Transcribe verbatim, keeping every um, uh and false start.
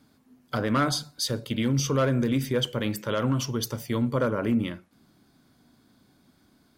Además, se adquirió un solar en Delicias para instalar una subestación para la línea.